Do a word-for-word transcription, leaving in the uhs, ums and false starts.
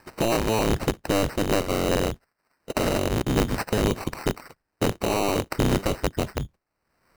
Avant, il faut pas, c'est-à-dire, euh, euh, il existait le truc, c'est pas, c'est pas fréquenté.